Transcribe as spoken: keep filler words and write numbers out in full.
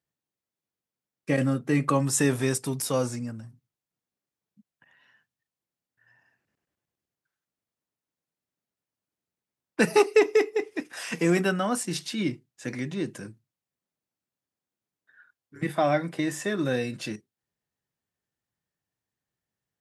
Que aí não tem como você ver tudo sozinha, né? Eu ainda não assisti, você acredita? Me falaram que é excelente.